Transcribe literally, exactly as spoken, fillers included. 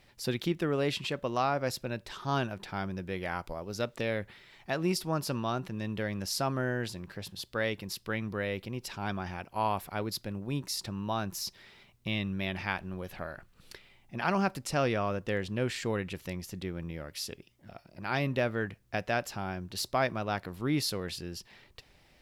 So to keep the relationship alive, I spent a ton of time in the Big Apple. I was up there at least once a month, and then during the summers and Christmas break and spring break, any time I had off, I would spend weeks to months in Manhattan with her. And I don't have to tell y'all that there's no shortage of things to do in New York City. Uh, and I endeavored at that time, despite my lack of resources, to